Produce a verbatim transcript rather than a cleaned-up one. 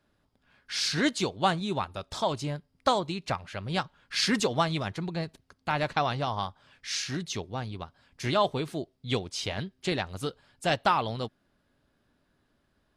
十九万一晚的套间到底长什么样？十九万一晚，真不跟大家开玩笑哈！十九万一晚，只要回复“有钱”这两个字，在大龙的